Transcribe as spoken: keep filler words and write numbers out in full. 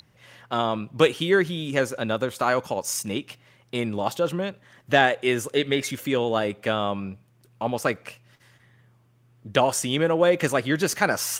Um, but here he has another style called Snake in Lost Judgment that is, it makes you feel like um, almost like Dhalsim in a way, because like you're just kind of